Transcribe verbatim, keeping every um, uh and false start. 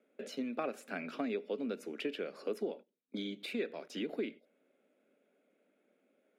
亲巴勒斯坦抗议活动的组织者合作，以确保集会